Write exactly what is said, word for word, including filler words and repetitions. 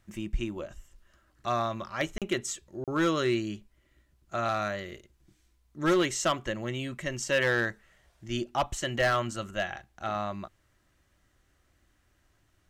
V P with. Um, I think it's really, uh, really something when you consider the ups and downs of that. Um,